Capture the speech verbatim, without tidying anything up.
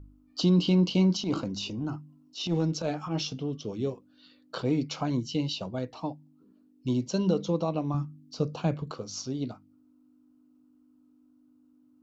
今天天气很晴朗，气温在二十度左右，可以穿一件小外套。你真的做到了吗？这太不可思议了。